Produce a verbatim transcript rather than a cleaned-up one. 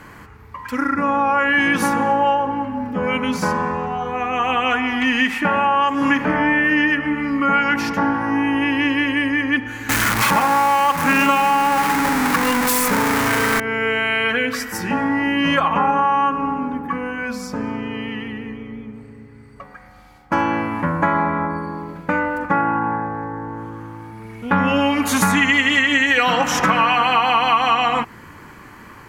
Drei Sonnen sah ich am Himmel stehen, taglang und fest sie angesehen. Und sie aufstand